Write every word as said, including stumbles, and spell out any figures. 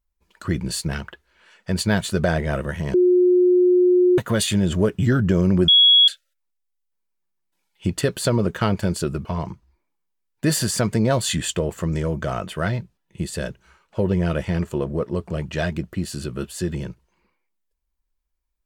Credence snapped, and snatched the bag out of her hand. The question is what you're doing with this. He tipped some of the contents of the palm. This is something else you stole from the old gods, right? He said, holding out a handful of what looked like jagged pieces of obsidian.